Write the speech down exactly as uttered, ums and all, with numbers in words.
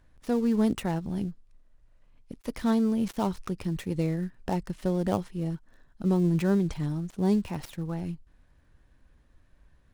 So we went traveling. It's a kindly, softly country there, back of Philadelphia, among the German towns, Lancaster way.